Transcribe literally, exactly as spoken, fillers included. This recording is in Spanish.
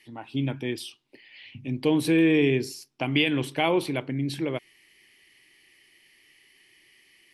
Imagínate eso. Entonces, también Los Cabos y la península